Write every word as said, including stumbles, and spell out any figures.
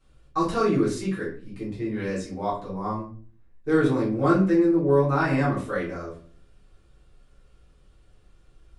I'll tell you a secret, he continued as he walked along. There is only one thing in the world I am afraid of.